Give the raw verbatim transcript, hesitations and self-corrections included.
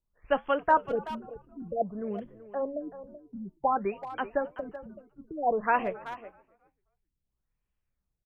ਸਫਲਤਾ ਪ੍ਰਤੀ ਦਾ ਜਨੂੰਨ ਦੇ ਅਸਲ ਰਿਹਾ ਹੈ।